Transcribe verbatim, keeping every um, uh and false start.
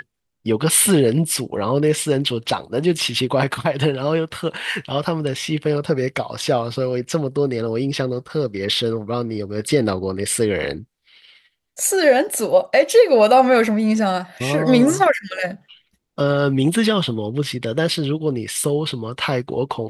有个四人组，然后那四人组长得就奇奇怪怪的，然后又特，然后他们的戏份又特别搞笑，所以我这么多年了，我印象都特别深。我不知道你有没有见到过那四个人。四人组，哎，这个我倒没有什么印象啊，是名字哦，叫什么嘞？呃，名字叫什么我不记得，但是如果你搜什么泰国恐